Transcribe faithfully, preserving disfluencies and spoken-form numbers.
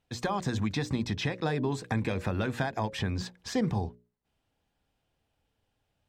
For starters, we just need to check labels and go for low-fat options. Simple.